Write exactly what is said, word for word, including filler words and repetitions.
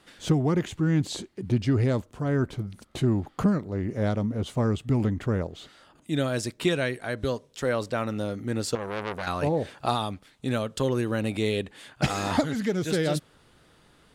So what experience did you have prior to to currently, Adam, as far as building trails? You know, as a kid, I, I built trails down in the Minnesota River Valley. Oh. Um, you know, totally renegade. Uh, I was going to say... Just,